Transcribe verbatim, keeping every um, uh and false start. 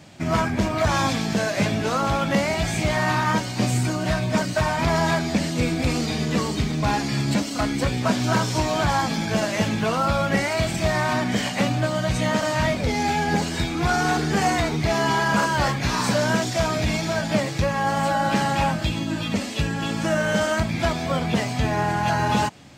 Pulang ke Indonesia, sudah gak tahan, ingin jumpa. Cepat-cepatlah pulang ke Indonesia, Indonesia Raya merdeka, sekali merdeka, tetap merdeka.